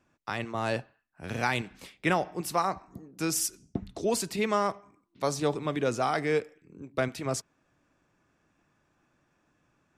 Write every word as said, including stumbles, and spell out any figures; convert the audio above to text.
einmal rein. Genau, und zwar das große Thema, was ich auch immer wieder sage, beim Thema